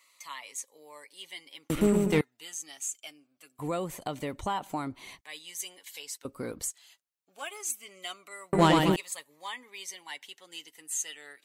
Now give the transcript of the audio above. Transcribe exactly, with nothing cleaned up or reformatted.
or even improve their business and the growth of their platform by using Facebook groups. What is the number one? One. Give us like one reason why people need to consider